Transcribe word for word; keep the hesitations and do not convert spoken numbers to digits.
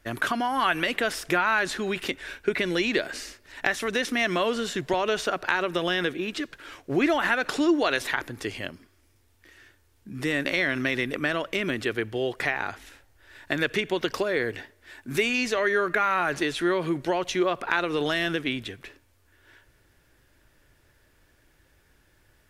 them. Come on, make us guys who we can who can lead us. As for this man Moses, who brought us up out of the land of Egypt, we don't have a clue what has happened to him." Then Aaron made a metal image of a bull calf, and the people declared, "These are your gods, Israel, who brought you up out of the land of Egypt."